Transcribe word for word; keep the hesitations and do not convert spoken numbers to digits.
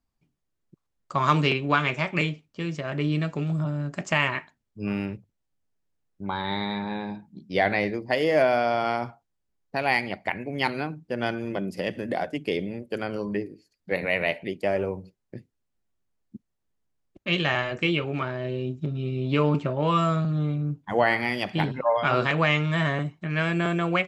Còn không thì qua ngày khác đi, chứ sợ đi nó cũng hơi cách xa à. Ừ. Mà dạo này tôi thấy ờ, Thái Lan nhập cảnh cũng nhanh lắm, cho nên mình sẽ đỡ tiết kiệm, cho nên đi rẹt rẹt rẹt đi chơi luôn. Ý là cái vụ mà vô chỗ ờ, Hải quan á, nhập cảnh cái vô á. ờ, hải quan á hả, nó nó nó quét